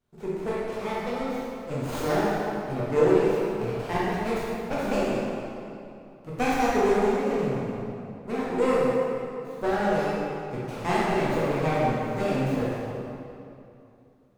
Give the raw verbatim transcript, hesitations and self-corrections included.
To put confidence in self, in ability, in accomplishment, that's me. But that's not the way we're living. We're not living spiraling the confidence that we have in things that